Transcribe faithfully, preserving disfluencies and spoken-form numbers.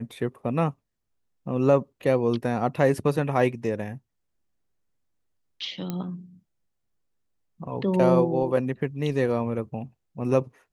Shift करना, मतलब क्या बोलते हैं, अट्ठाईस परसेंट हाइक दे रहे हैं। अच्छा। और तो क्या वो बेनिफिट नहीं देगा मेरे को, मतलब